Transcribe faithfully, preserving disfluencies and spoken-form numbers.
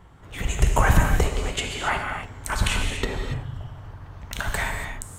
You need the Griffin thing, you cheeky, right? That's what you need to do. Okay.